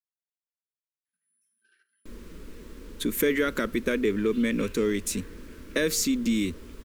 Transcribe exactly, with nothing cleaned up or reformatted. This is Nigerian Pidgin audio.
to Federal Capital Development Authority (F C D A).